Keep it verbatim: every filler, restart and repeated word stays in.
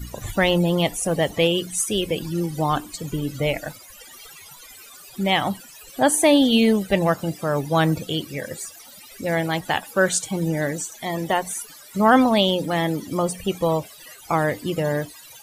framing it so that they see that you want to be there. Now, let's say you've been working for one to eight years. You're in like that first ten years, and that's normally when most people are either